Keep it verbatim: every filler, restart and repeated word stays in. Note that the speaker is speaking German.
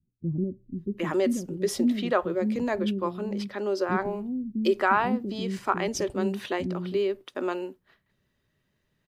Wir haben jetzt ein bisschen viel auch über Kinder gesprochen. Ich kann nur sagen, egal wie vereinzelt man vielleicht auch lebt, wenn man